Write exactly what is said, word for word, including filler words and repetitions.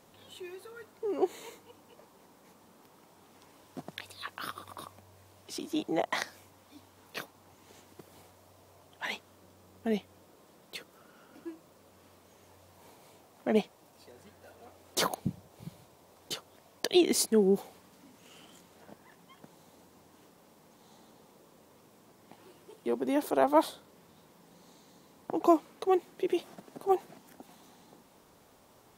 Shoes on? She's eating it. Ready? Ready? Ready? Don't eat the snow. You'll be there forever. Okay, come on, pee pee. Come on.